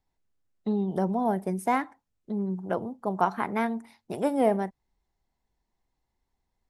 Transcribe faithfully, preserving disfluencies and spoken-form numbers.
Ừ, đúng rồi, chính xác. Ừ, đúng, cũng có khả năng những cái người mà